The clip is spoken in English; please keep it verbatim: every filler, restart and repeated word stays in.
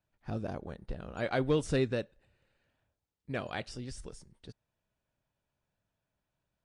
how that went down. I, I will say that, no, actually, just listen. Just